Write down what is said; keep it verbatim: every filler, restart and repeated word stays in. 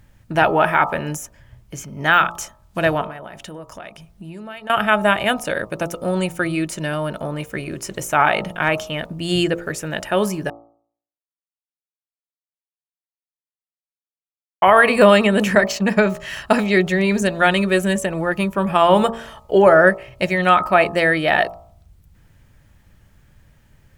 that what happens is not what I want my life to look like. You might not have that answer, but that's only for you to know and only for you to decide. I can't be the person that tells you that. Already going in the direction of, of your dreams and running a business and working from home, or if you're not quite there yet,